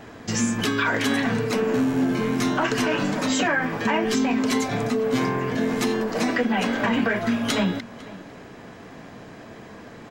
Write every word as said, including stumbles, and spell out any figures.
Just hard for him. Okay, sure. I understand. Good night. Happy birthday. Thank you.